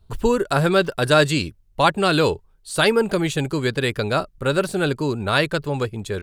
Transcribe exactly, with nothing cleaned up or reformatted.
Ghafoor Ahmed Ajazi పాట్నాలో Simon కమిషన్కు వ్యతిరేకంగా ప్రదర్శనలకు నాయకత్వం వహించారు.